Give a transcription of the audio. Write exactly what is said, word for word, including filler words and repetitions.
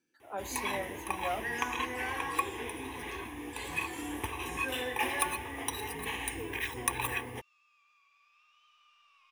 I've seen everything else.